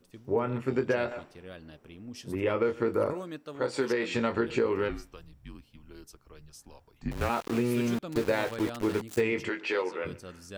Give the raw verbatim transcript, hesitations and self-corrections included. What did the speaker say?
one for the death, the other for the preservation of her children, did not lean to that which would have saved her children.